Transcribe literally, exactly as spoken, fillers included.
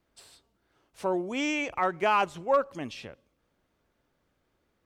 For we are God's workmanship.